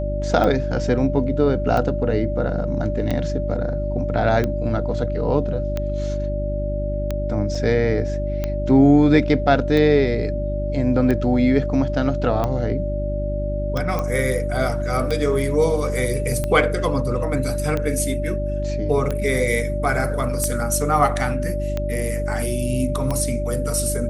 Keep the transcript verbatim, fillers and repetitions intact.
¿sabes? Hacer un poquito de plata por ahí para mantenerse, para comprar algo, una cosa que otra. Entonces, ¿tú de qué parte en donde tú vives, cómo están los trabajos ahí? Bueno, eh, acá donde yo vivo eh, es fuerte, como tú lo comentaste al principio, Sí. porque para cuando se lanza una vacante eh, hay como cincuenta, sesenta